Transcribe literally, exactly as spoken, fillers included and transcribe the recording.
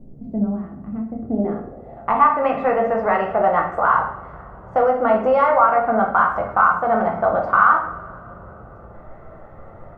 in the lab. I have to clean up. I have to make sure this is ready for the next lab. So with my D I water from the plastic faucet, I'm going to fill the top.